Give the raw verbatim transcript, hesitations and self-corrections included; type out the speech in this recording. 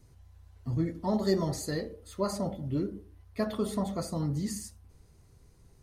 Rue André Manset, soixante-deux, quatre cent soixante-dix